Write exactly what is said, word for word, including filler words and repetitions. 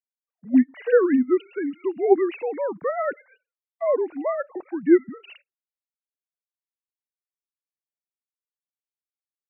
We carry the sins of others on our backs out of lack of forgiveness.